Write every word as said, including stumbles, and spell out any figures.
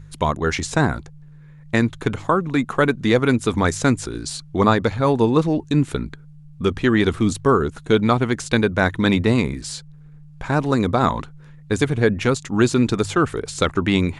spot where she sat, and could hardly credit the evidence of my senses when I beheld a little infant, the period of whose birth could not have extended back many days, paddling about as if it had just risen to the surface after being